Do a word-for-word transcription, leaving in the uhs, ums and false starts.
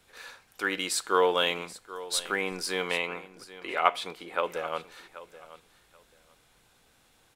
three D scrolling, screen zooming, the option key held down.